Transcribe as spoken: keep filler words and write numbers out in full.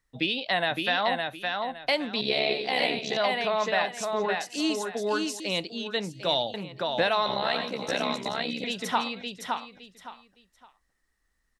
B, N F L, N F L, N B A, N H L, combat sports, esports, and even golf. BetOnline continues to be the top.